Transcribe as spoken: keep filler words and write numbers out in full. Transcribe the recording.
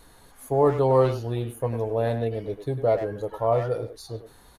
Four doors lead from the landing into two bedrooms, a closet, a